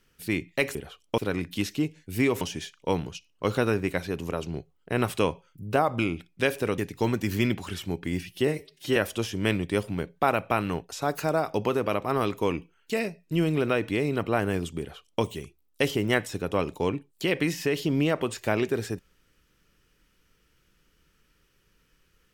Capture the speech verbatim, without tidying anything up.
Έξτρας. Ο Θραλικίσκι, δύο φώσεις όμως, όχι κατά τη διαδικασία του βρασμού. Ένα αυτό. Double, δεύτερο σχετικό με τη δίνη που χρησιμοποιήθηκε, και αυτό σημαίνει ότι έχουμε παραπάνω σάκχαρα, οπότε παραπάνω αλκοόλ. Και New England άι πι έι είναι απλά ένα είδος μπύρας. Οκ. Okay. Έχει εννιά τοις εκατό αλκοόλ και επίσης έχει μία από τις καλύτερες